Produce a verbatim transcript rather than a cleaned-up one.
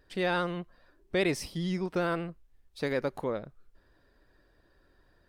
Пэрис Хилтон, всякое такое.